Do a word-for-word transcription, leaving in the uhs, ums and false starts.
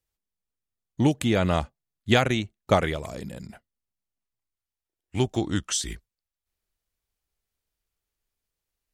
Lukijana Jari Karjalainen. Luku yksi.